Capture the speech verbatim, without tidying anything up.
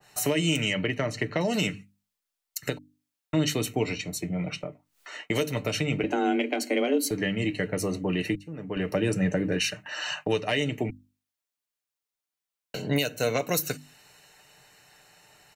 освоение британских колоний началось позже, чем в Соединенных Штатах. И в этом отношении британо-американская революция для Америки оказалась более эффективной, более полезной и так дальше. Вот. А я не помню. Нет, вопрос-то